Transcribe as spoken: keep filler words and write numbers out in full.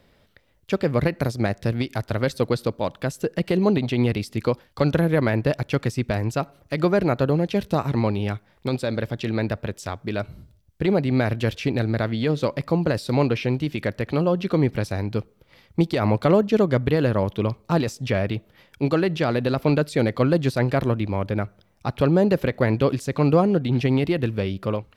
Ciò che vorrei trasmettervi attraverso questo podcast è che il mondo ingegneristico, contrariamente a ciò che si pensa, è governato da una certa armonia, non sempre facilmente apprezzabile. Prima di immergerci nel meraviglioso e complesso mondo scientifico e tecnologico mi presento. Mi chiamo Calogero Gabriele Rotulo, alias Geri, un collegiale della Fondazione Collegio San Carlo di Modena. Attualmente frequento il secondo anno di Ingegneria del Veicolo.